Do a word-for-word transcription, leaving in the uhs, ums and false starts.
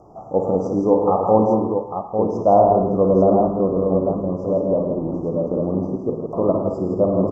ofrecido apoyo que está dentro del ámbito de la Agencia de Agricultura del municipio. La presidenta